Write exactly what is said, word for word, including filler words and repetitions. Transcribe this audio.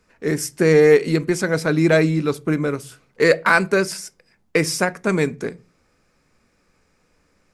Este, y empiezan a salir ahí los primeros. Eh, antes, exactamente.